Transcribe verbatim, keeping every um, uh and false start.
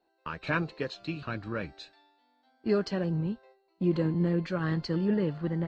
I can't get dehydrate. You're telling me? You don't know dry until you live with an